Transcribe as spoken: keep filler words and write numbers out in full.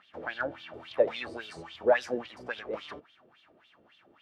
that uses resin instead of ink.